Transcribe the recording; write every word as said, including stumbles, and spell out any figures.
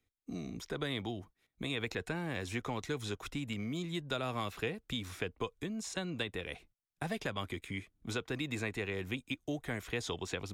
Hmm, c'était bien beau. Mais avec le temps, à ce vieux compte-là vous a coûté des milliers de dollars en frais, puis vous ne faites pas une scène d'intérêt. Avec la banque Q, vous obtenez des intérêts élevés et aucun frais sur vos services